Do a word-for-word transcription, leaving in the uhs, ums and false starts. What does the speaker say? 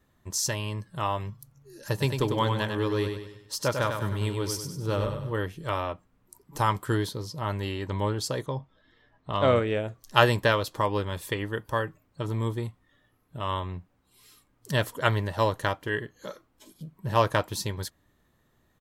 insane. Um, I think, I think the, the one, one that really stuck out for me was the where uh, Tom Cruise was on the, the motorcycle. Um, oh, yeah. I think that was probably my favorite part of the movie. Um, if, I mean, the helicopter, uh, the helicopter scene was